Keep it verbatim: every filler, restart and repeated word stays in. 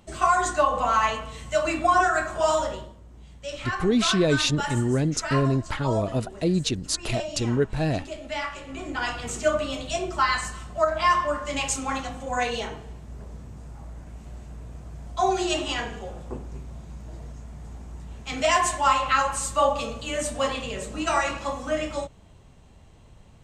Cars go by that we want our equality. Depreciation in rent-earning power of agents kept in repair. Getting back at midnight and still being in class or at work the next morning at four A M Only a handful. And that's why Outspoken is what it is. We are a political